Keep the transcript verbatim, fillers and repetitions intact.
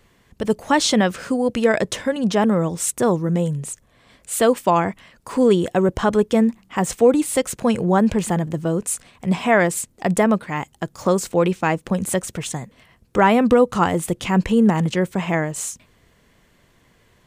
But the question of who will be our Attorney General still remains. So far, Cooley, a Republican, has forty-six point one percent of the votes, and Harris, a Democrat, a close forty-five point six percent. Brian Brokaw is the campaign manager for Harris.